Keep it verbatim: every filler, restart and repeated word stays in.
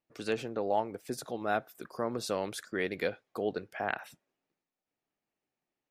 positioned along the physical map of the chromosomes, creating a golden path.